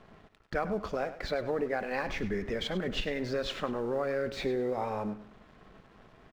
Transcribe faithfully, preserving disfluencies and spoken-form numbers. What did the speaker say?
double click, because I've already got an attribute there. So I'm going to change this from Arroyo to um,